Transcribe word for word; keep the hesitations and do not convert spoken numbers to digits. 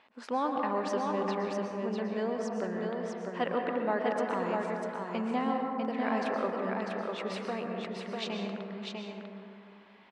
Those long hours of midterms when their mills burned had opened Margaret's eyes, and now that her eyes were open, she was frightened, she was ashamed, ashamed.